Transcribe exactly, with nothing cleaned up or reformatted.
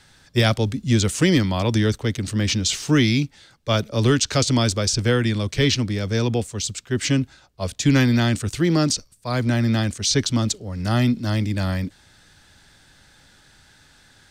The Apple user freemium model, the earthquake information is free, but alerts customized by severity and location will be available for subscription of two ninety-nine for three months, five ninety-nine for six months, or nine ninety-nine